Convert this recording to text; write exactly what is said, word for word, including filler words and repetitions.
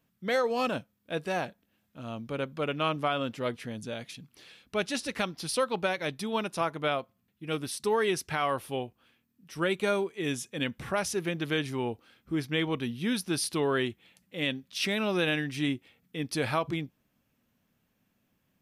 marijuana at that. Um, but a, but a nonviolent drug transaction. But just to come to circle back, I do want to talk about, you know, the story is powerful. Draco is an impressive individual who has been able to use this story and channel that energy into helping